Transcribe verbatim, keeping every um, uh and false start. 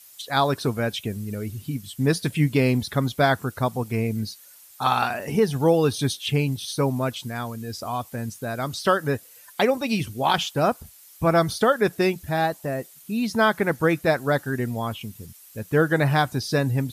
Alex Ovechkin. You know, he, he's missed a few games, comes back for a couple games. Uh, his role has just changed so much now in this offense that I'm starting to, I don't think he's washed up, but I'm starting to think, Pat, that he's not going to break that record in Washington, that they're going to have to send him